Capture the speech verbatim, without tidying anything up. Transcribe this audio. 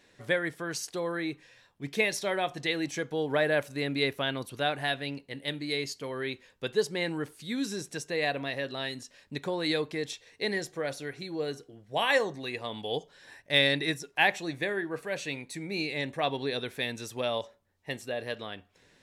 Very first story. We can't start off the Daily Triple right after the N B A Finals without having an N B A story, but this man refuses to stay out of my headlines. Nikola Jokic, in his presser, he was wildly humble, and it's actually very refreshing to me and probably other fans as well, hence that headline.